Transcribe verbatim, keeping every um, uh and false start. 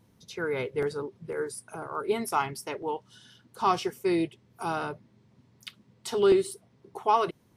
deteriorate. There's a there's uh, or enzymes that will cause your food uh, to lose quality.